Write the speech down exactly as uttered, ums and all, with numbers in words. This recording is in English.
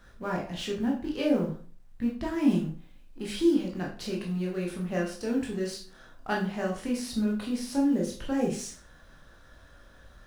Why, I should not be ill, be dying, if he had not taken me away from Hellstone to this unhealthy, smoky, sunless place.